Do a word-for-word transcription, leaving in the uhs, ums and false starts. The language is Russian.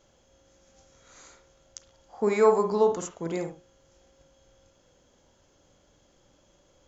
хуевый глобус курил